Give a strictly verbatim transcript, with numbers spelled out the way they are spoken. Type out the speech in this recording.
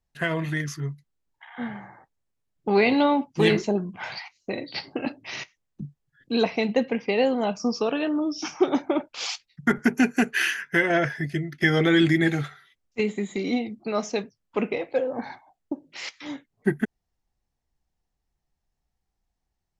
Raúl Rizzo. Bueno, pues Y al parecer la gente prefiere donar sus órganos. ah, que, que donar el dinero. Sí, sí, sí, no sé por qué, pero